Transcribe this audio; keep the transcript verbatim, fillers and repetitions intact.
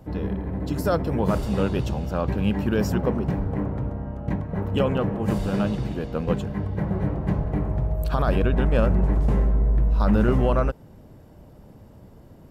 네, 직사각형과 같은 넓이의 정사각형이 필요했을 겁니다. 영역 보존 변환이 필요했던 거죠. 하나 예를 들면 하늘을 원하는